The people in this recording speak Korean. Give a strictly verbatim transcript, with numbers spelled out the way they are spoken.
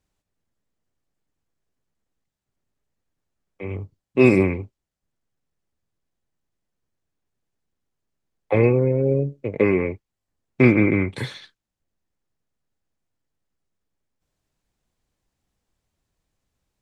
음, 음, 음. 어, 음, 음, 음, 음.